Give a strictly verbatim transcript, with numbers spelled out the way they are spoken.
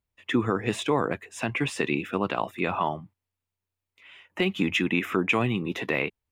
to her historic Center City, Philadelphia home. Thank you, Judy, for joining me today